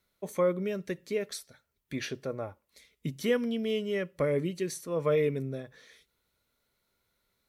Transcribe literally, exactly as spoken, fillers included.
фрагмента текста, пишет она. И тем не менее правительство временное